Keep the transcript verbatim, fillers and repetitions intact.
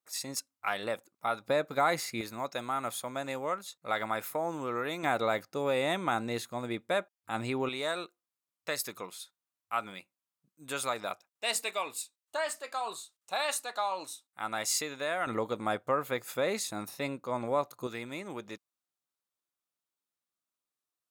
since I left. But Pep, guys, he is not a man of so many words. Like, my phone will ring at like two a.m. and it's gonna be Pep, and he will yell testicles at me. Just like that. Testicles! Testicles! Testicles! And I sit there and look at my perfect face and think on what could he mean with it.